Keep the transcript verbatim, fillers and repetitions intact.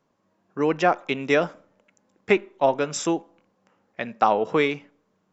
Rojak India Pig Organ Soup and Tau Huay